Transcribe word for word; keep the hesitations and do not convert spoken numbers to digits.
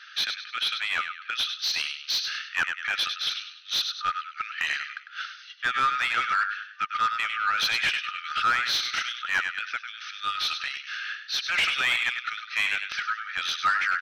Simplicity impetuses, impetuses on the one hand, and on the other, the popularization of high social and ethical philosophy, especially inculcated through his larger